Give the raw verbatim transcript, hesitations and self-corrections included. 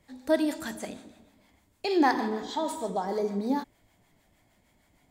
طريقتين: إما أن نحافظ على المياه